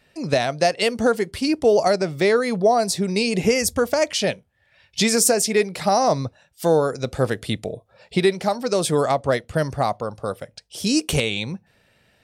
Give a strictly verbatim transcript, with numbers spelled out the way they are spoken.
them that imperfect people are the very ones who need his perfection. Jesus says he didn't come for the perfect people. He didn't come for those who are upright, prim, proper, and perfect. He came